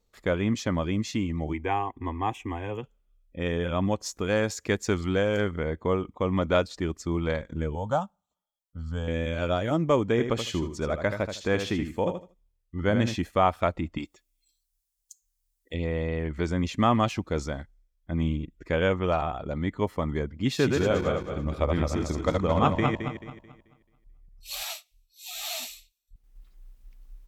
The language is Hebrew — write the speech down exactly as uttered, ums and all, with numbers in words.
מחקרים שמראים שהיא מורידה ממש מהר רמות סטרס, קצב לב וכל כל מדד שתרצו ל, לרוגע. והרעיון בה הוא די פשוט, זה לקחת שתי שאיפות ונשיפה אחת איטית. וזה נשמע משהו כזה. אני אתקרב למיקרופון וידגיש את זה, אבל אתם חייבים לעשות את זה כל כך דרמטי.